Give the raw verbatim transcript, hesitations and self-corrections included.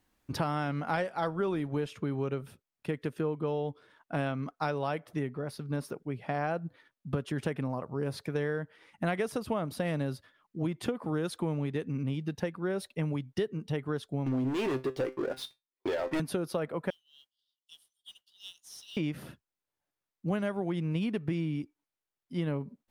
time. I, I really wished we would have kicked a field goal. Um, I liked the aggressiveness that we had, but you're taking a lot of risk there. And I guess that's what I'm saying is we took risk when we didn't need to take risk, and we didn't take risk when we needed to take risk. Yeah. And so it's like, okay, safe whenever we need to be, you know,